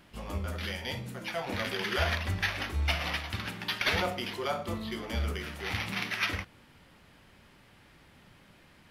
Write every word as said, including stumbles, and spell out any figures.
non andare bene, facciamo una bolla e una piccola torsione ad orecchio.